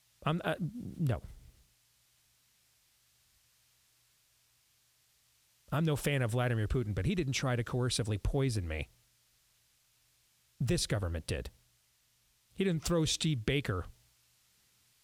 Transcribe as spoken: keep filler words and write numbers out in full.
I'm uh, no. I'm no fan of Vladimir Putin, but he didn't try to coercively poison me. This government did. He didn't throw Steve Baker